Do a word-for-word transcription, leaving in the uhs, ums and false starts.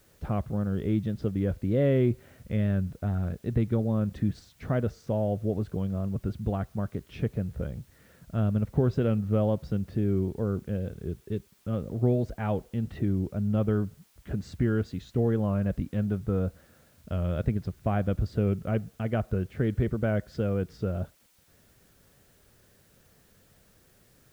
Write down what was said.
top runner agents of the F D A, and uh, they go on to s- try to solve what was going on with this black market chicken thing. Um, and of course, it envelops into, or uh, it, it uh, rolls out into another conspiracy storyline at the end of the, uh, I think it's a five episode. I I got the trade paperback, so it's uh,